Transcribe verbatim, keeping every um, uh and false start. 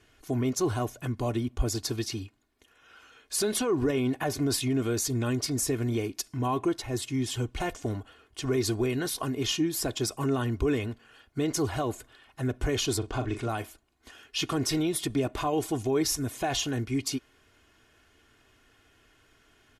for mental health and body positivity. Since her reign as Miss Universe in nineteen seventy-eight, Margaret has used her platform to raise awareness on issues such as online bullying, mental health, and the pressures of public life. She continues to be a powerful voice in the fashion and beauty